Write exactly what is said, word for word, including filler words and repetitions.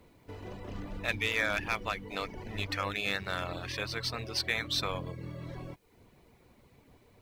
And they uh, have like no Newtonian uh, physics in this game, so